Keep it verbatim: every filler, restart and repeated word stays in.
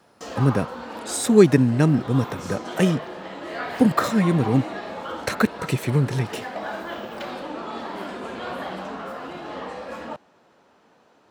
ꯑꯃꯗ ꯁꯣꯏꯗꯅ ꯅꯝꯂꯨꯕ ꯃꯇꯝꯗ ꯑꯩ ꯄꯨꯡꯈꯥꯏ ꯑꯃꯔꯣꯝ ꯊꯛꯀꯠꯄꯒꯤ ꯐꯤꯚꯝꯗ ꯂꯩꯈꯤ꯫